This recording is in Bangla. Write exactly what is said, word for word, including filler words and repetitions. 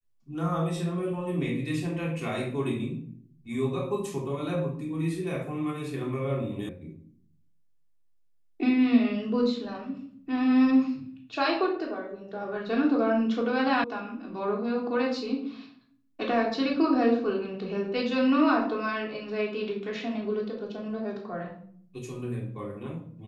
না, আমি সেরকম কোনোদিন মেডিটেশনটা ট্রাই করিনি। যোগা খুব ছোটবেলায় ভর্তি করিয়েছিল, এখন মানে সেরকম ভাবে আর মনে নেই। উম বুঝলাম। উম ট্রাই করতে পারো কিন্তু আবার, জানো তো, কারণ ছোটবেলায় আতাম, বড় হয়েও করেছি। এটা অ্যাকচুয়ালি খুব হেল্পফুল কিন্তু হেলথের জন্য, আর তোমার এনজাইটি ডিপ্রেশন এগুলোতে প্রচন্ড হেল্প করে। প্রচন্ড হেল্প করে না?